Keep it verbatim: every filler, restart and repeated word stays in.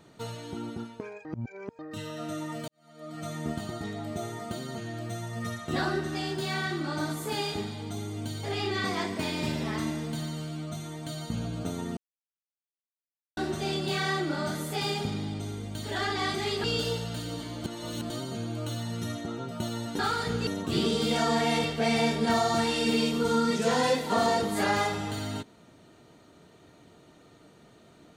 Non temiamo se trema la terra, non temiamo se crollano i monti. Dio è per noi rifugio e forza.